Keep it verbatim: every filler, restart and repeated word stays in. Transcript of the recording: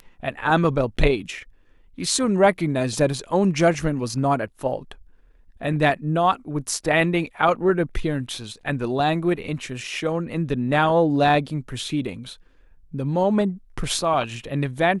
and Amabel Page, he soon recognized that his own judgment was not at fault, and that notwithstanding outward appearances and the languid interest shown in the now lagging proceedings, the moment presaged an event